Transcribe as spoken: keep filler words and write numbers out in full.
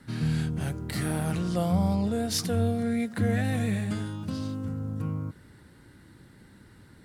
I got a long list of regrets.